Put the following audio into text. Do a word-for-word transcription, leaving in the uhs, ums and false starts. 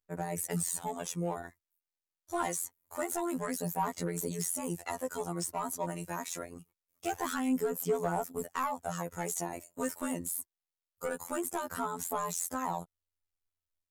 bags, and so much more. Plus, Quince only works with factories that use safe, ethical, and responsible manufacturing. Get the high-end goods you'll love without the high price tag with Quince. Go to quince.com slash style